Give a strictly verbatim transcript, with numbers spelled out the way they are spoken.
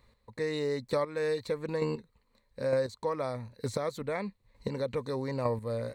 Okay, Charlie Chevening uh, scholar South Sudan in Gatoke winner of uh,